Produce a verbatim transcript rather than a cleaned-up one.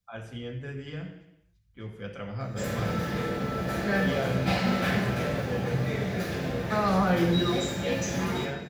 Al siguiente día, yo fui a trabajar. Claro. Ay, no.